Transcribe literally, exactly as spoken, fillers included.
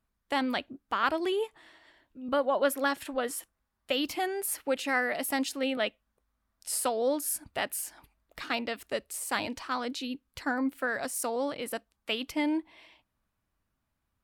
them like bodily, but what was left was thetans, which are essentially like souls. That's kind of the Scientology term for a soul, is a thetan.